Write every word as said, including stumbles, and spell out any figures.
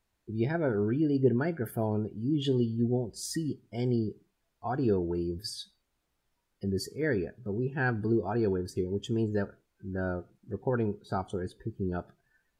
If you have a really good microphone, usually you won't see any audio waves in this area, but we have blue audio waves here, which means that the recording software is picking up